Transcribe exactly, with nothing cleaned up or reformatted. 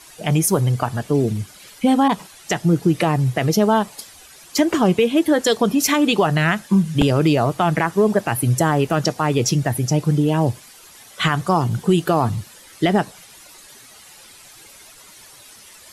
อันนี้ส่วนหนึ่งก่อนมาตูมพี่ว่าจับมือคุยกันแต่ไม่ใช่ว่าฉันถอยไปให้เธอเจอคนที่ใช่ดีกว่านะเดี๋ยวเดี๋ยวตอนรักร่วมกันตัดสินใจตอนจะไปอย่าชิงตัดสินใจคนเดียวถามก่อนคุยก่อนและแบบ